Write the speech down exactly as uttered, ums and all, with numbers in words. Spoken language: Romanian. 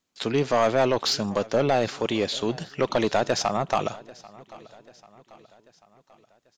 Testului va avea loc sâmbătă la Eforie Sud, localitatea sa natală.